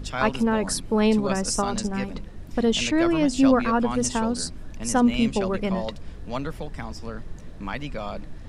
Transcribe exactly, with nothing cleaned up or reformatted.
I cannot explain what I saw tonight, but as surely as you were out of this house, some people were in it. Wonderful Counselor, Mighty God,